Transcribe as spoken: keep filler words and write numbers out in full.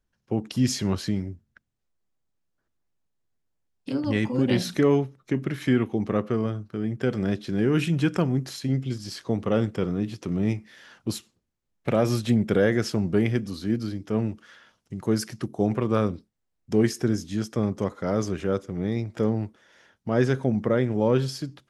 Pouquíssimo, assim. Que E aí por loucura. isso que eu, que eu prefiro comprar pela, pela internet, né? E hoje em dia tá muito simples de se comprar na internet também. Os prazos de entrega são bem reduzidos, então tem coisa que tu compra, dá dois, três dias tá na tua casa já também. Então, mais é comprar em loja se tu